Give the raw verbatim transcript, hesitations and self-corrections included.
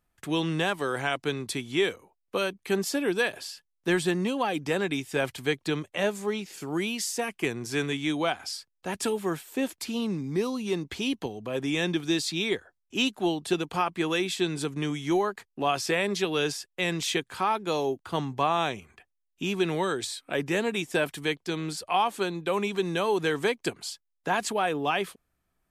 It will never happen to you. But consider this. There's a new identity theft victim every three seconds in the U S That's over fifteen million people by the end of this year, equal to the populations of New York, Los Angeles, and Chicago combined. Even worse, identity theft victims often don't even know they're victims. That's why Life